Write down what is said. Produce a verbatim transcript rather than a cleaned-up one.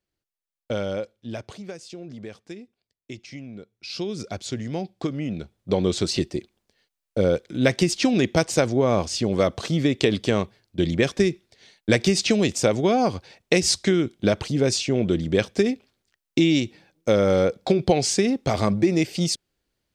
euh, la privation de liberté est une chose absolument commune dans nos sociétés. Euh, la question n'est pas de savoir si on va priver quelqu'un de liberté. La question est de savoir, est-ce que la privation de liberté est euh, compensée par un bénéfice